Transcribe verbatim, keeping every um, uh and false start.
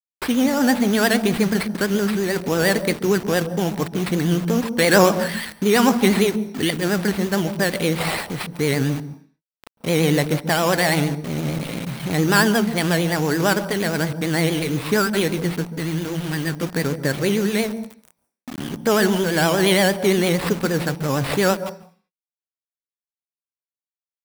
Sí, una señora que siempre se trata de subir al poder, que tuvo el poder como por quince minutos, pero digamos que sí, la primera presidenta mujer es este eh, la que está ahora en, eh, al mando, que se llama Dina Boluarte. La verdad es que nadie la eligió y ahorita está teniendo un mandato pero terrible. Todo el mundo la odia, tiene súper desaprobación.